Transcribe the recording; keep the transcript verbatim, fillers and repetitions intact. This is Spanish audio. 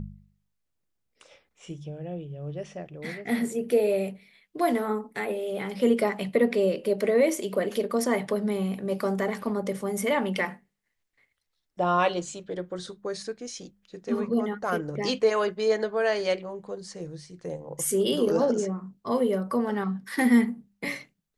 Sí, qué maravilla. Voy a hacerlo, voy a hacerlo. Así que, bueno, eh, Angélica, espero que, que pruebes y cualquier cosa después me, me contarás cómo te fue en cerámica. Dale, sí, pero por supuesto que sí. Yo te voy Bueno, contando y Angélica, te voy pidiendo por ahí algún consejo si tengo sí, dudas. obvio, obvio, cómo no.